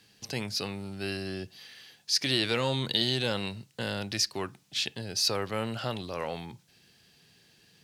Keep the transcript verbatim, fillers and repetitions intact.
Allting som vi skriver om i den eh, Discord-servern handlar om